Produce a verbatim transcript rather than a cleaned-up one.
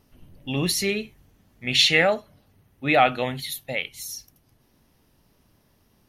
Lucy, Michelle, we are going to space.